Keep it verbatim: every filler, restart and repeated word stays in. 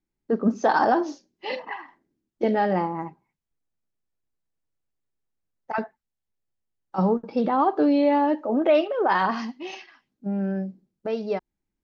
tôi cũng sợ lắm. Cho nên là tao, ừ thì đó tôi ờ, cũng rén đó bà. Ừm, bây giờ